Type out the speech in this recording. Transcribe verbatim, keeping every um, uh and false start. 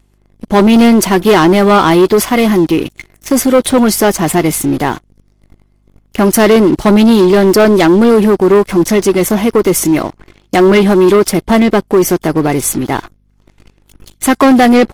범인은 자기 아내와 아이도 살해한 뒤 스스로 총을 쏴 자살했습니다. 경찰은 범인이 일 년 전 약물 의혹으로 경찰직에서 해고됐으며 약물 혐의로 재판을 받고 있었다고 말했습니다. 사건 당일